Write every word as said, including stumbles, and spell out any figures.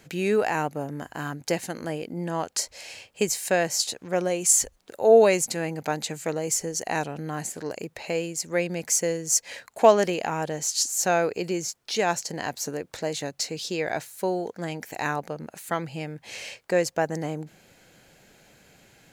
debut album, um, definitely not his first release. Always doing a bunch of releases out on nice little E Ps, remixes, quality artists. So it is just an absolute pleasure to hear a full-length album from him. Goes by the name